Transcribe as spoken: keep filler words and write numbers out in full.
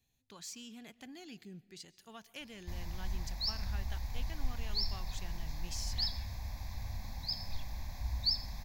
Tuo siihen, että nelikymppiset ovat edelleen lajinsa parhaita, eikä nuoria lupauksia näy missään.